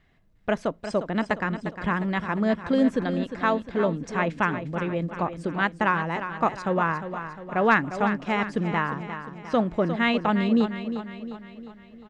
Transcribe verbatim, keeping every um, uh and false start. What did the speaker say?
ประสบโศกนาฏกรรมอีกครั้งนะคะเมื่อคลื่นสึนามิเข้าถล่มชายฝั่งบริเวณเกาะสุมาตราและเกาะชวาระหว่างช่องแคบซุนดาส่งผลให้ตอนนี้มี